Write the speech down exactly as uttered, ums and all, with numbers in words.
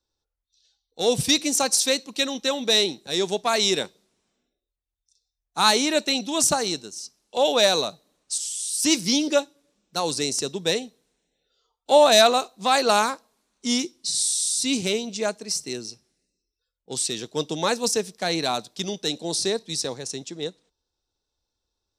Ou fica insatisfeito porque não tem um bem. Aí eu vou para a ira. A ira tem duas saídas. Ou ela se vinga da ausência do bem, ou ela vai lá e se rende à tristeza. Ou seja, quanto mais você ficar irado que não tem conserto, isso é o ressentimento,